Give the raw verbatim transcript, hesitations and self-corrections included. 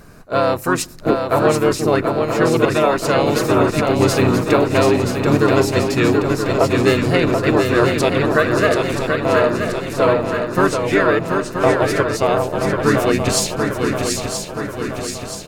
Uh, first, uh, I wanted us to like share a little bit about ourselves for the people listening who don't know who they're listening to, and then hey, we people there, so I'm going to correct that. So first, Jared, I'll start us off briefly, just briefly, just briefly, just.